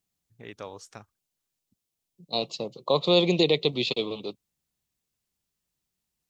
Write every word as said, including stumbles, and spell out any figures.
এই তো অবস্থা। আচ্ছা, কক্সবাজার কিন্তু এটা একটা বিষয় বন্ধু।